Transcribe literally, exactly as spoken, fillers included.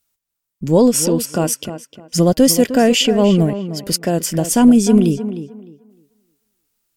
Волосы у сказки золотой сверкающей волной спускаются до самой земли.